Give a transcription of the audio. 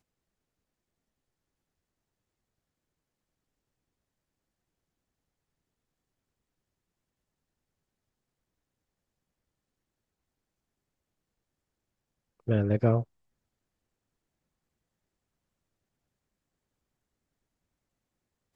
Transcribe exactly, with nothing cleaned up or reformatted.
É legal.